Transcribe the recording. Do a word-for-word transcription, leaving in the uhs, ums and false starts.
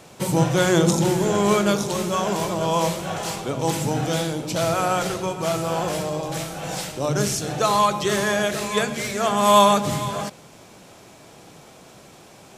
افق خون خدا به افق کرب و بلا داره صدا گریه میاد.